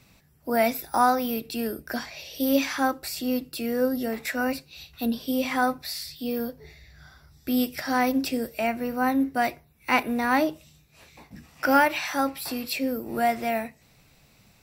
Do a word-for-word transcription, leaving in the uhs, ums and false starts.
with all you do. He helps you do your chores, and He helps you be kind to everyone. But at night, God helps you too, whether